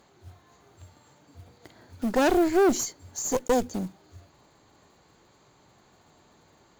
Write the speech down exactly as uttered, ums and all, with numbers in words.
Горжусь с этим.